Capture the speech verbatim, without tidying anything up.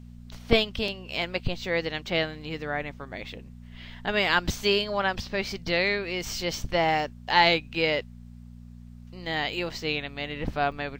thinking and making sure that I'm telling you the right information. I mean, I'm seeing what I'm supposed to do. It's just that I get... Nah, you'll see in a minute if I'm able